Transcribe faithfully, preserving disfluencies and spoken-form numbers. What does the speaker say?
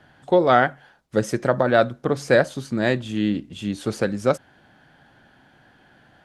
Escolar vai ser trabalhado processos, né, de, de socialização